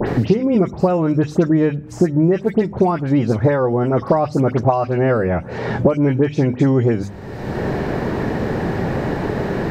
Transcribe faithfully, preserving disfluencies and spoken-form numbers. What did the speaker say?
Jamie McClellan distributed significant quantities of heroin across the metropolitan area, but in addition to his